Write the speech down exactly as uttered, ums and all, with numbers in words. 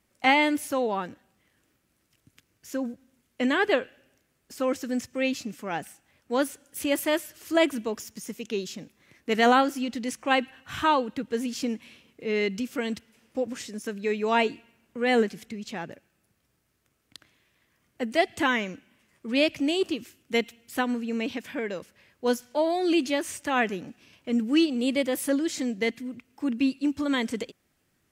and so on. So another source of inspiration for us was C S S Flexbox specification that allows you to describe how to position uh, different portions of your U I relative to each other. At that time, React Native, that some of you may have heard of, was only just starting, and we needed a solution that would, could be implemented